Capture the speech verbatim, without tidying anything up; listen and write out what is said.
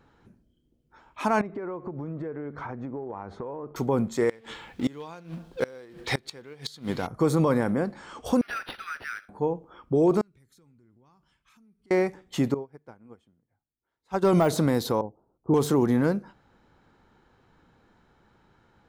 하나님께로 그 문제를 가지고 와서 두 번째 이러한 대체를 했습니다. 그것은 뭐냐면 혼자 기도하지 않고 모든 백성들과 함께 기도했다는 것입니다. 사 절 말씀에서 그것을 우리는